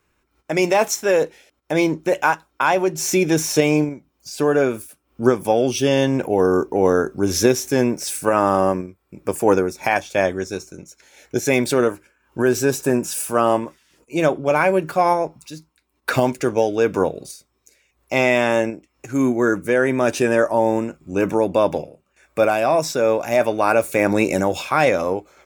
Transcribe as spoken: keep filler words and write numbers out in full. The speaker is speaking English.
I mean, that's the, I mean, the, I, I would see the same sort of revulsion or, or resistance from before there was hashtag resistance, the same sort of resistance from, you know, what I would call just comfortable liberals, and who were very much in their own liberal bubble. But I also, I have a lot of family in Ohio